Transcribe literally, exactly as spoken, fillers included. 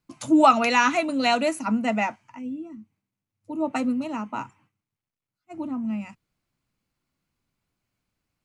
ถ่วงเวลาให้มึงแล้วด้วยซ้ำ แต่แบบ ไอ้เหี้ย กูโทรไปมึงไม่รับอะ ให้กูทำไงอะ?